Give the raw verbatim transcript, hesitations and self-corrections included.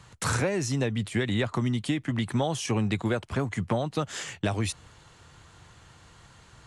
très inhabituel hier, communiqué publiquement sur une découverte préoccupante. La Russie